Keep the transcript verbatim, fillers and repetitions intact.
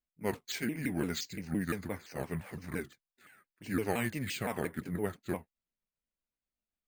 Mae'r teulu welais ti flwyddyn diwethaf yn hyfryd. Felly oedd rhaid i ni siarad gyda nhw eto.